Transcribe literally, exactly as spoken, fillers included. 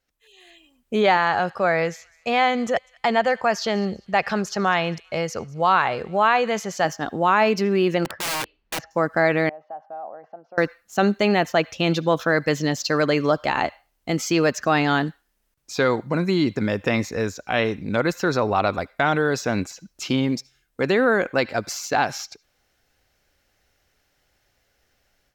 Yeah, of course. And another question that comes to mind is why? Why this assessment? Why do we even create a scorecard or an assessment or some sort something that's like tangible for a business to really look at and see what's going on? So one of the the main things is I noticed there's a lot of like founders and s- teams where they were like obsessed